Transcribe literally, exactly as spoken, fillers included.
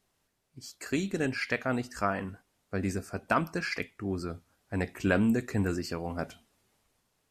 Ich kriege den Stecker nicht rein, weil diese verdammte Steckdose eine klemmende Kindersicherung hat.